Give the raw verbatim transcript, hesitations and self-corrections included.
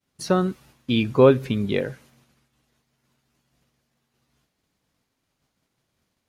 Benson y Goldfinger.